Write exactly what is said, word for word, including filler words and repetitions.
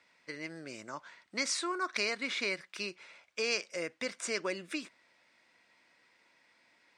nemmeno nessuno che ricerchi e eh, persegua il vizio